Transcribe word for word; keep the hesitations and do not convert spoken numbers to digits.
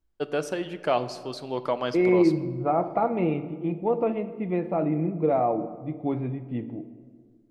Até sair de carro, se fosse um local mais próximo. Exatamente. Enquanto a gente tivesse ali num grau de coisa de tipo